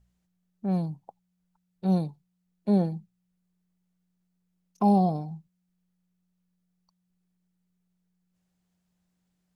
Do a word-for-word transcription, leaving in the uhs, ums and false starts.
응, 응, 응, 어.